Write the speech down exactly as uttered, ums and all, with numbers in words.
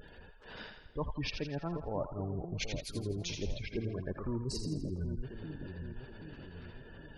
Doch die strenge Rangordnung und stets zunehmend schlechte Stimmung in der Crew missfiel ihnen.